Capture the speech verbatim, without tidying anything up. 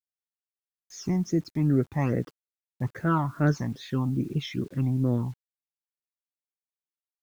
Since it's been repaired, the car hasn't shown the issue anymore.